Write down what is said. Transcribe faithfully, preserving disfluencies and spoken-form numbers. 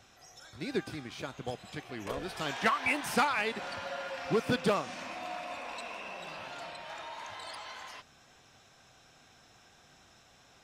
Neither team has shot the ball particularly well. This time, Jung inside with the dunk.